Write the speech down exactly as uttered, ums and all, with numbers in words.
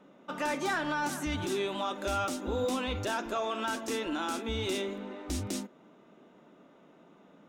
Mwaka jana sijui mwaka huu nitakaona tena mie.